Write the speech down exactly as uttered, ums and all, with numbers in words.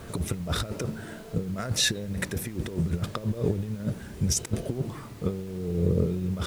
في المخاطر ما عادش نكتفيو تو بالرقابه ولينا نستبقوا